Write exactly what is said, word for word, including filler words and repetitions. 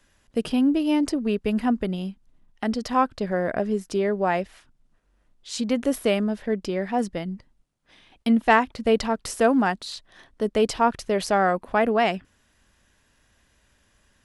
The king began to weep in company, and to talk to her of his dear wife. She did the same of her dear husband. In fact, they talked so much that they talked their sorrow quite away.